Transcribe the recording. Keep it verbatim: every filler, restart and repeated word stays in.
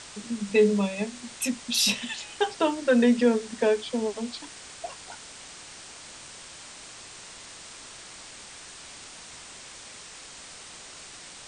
Deli manyak bir tipmiş. Adamı da ne gömdük akşam akşam.